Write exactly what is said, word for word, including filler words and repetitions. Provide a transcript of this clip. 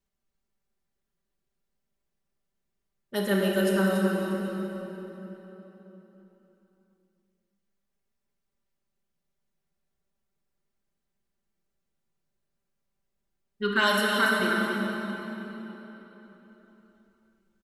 Eu também gostava muito. No caso, o cabelo.